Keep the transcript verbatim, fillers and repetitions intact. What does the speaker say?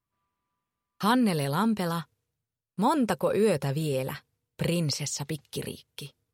Hannele Lampela, montako yötä vielä, prinsessa Pikkiriikki.